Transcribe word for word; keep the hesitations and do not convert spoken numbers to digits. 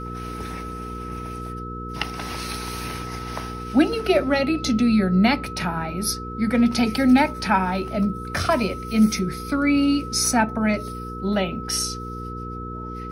When you get ready to do your neckties, you're going to take your necktie and cut it into three separate lengths.